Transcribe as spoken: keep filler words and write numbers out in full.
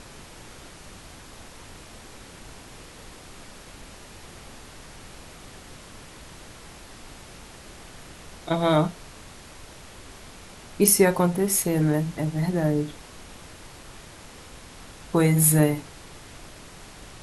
Aham. E se acontecer, né? É verdade. Pois é.